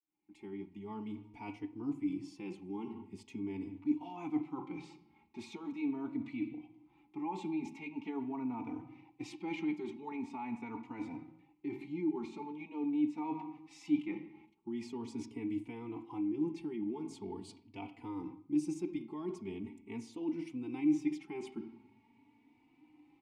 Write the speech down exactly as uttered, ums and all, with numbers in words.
Secretary of the Army, Patrick Murphy, says one is too many. We all have a purpose, to serve the American people, but it also means taking care of one another, especially if there's warning signs that are present. If you or someone you know needs help, seek it. Resources can be found on military one source dot com. Mississippi Guardsmen and soldiers from the ninety-sixth Transport